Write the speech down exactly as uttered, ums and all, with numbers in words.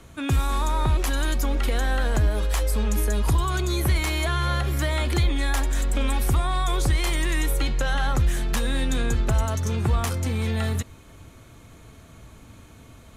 De ton cœur sont synchronisés avec les miens. Mon enfant, j'ai eu si peur de ne pas pouvoir t'élever.